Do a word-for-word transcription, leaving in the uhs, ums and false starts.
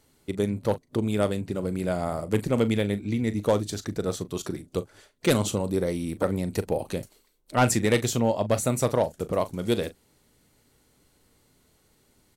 e ventottomila, ventinovemila, ventinovemila linee di codice scritte dal sottoscritto, che non sono, direi, per niente poche. Anzi, direi che sono abbastanza troppe, però, come vi ho detto,